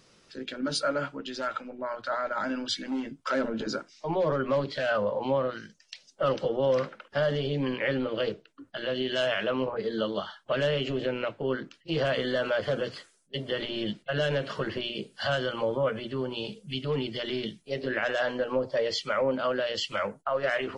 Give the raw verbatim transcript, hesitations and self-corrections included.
تلك المسألة، وجزاكم الله تعالى عن المسلمين خير الجزاء. أمور الموتى وأمور القبور هذه من علم الغيب الذي لا يعلمه إلا الله، ولا يجوز أن نقول فيها إلا ما ثبت بالدليل، فلا ندخل في هذا الموضوع بدون بدون دليل يدل على أن الموتى يسمعون أو لا يسمعون أو يعرفون